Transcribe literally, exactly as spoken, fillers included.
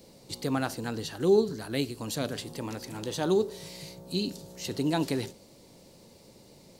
Sistema Nacional de Salud, la ley que consagra el Sistema Nacional de Salud, y se tengan que